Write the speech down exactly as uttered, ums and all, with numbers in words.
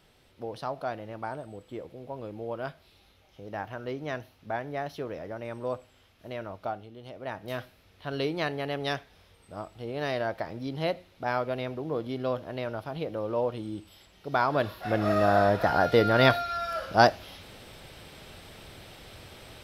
Bộ sáu cây này anh em bán lại một triệu cũng có người mua nữa. Thì Đạt thanh lý nhanh, bán giá siêu rẻ cho anh em luôn. Anh em nào cần thì liên hệ với Đạt nha. Thanh lý nhanh nha anh em nha. Đó, thì cái này là cảng zin hết, bao cho anh em đúng đồ zin luôn. Anh em nào phát hiện đồ lô thì cứ báo mình, mình uh, trả lại tiền cho anh em. Đấy.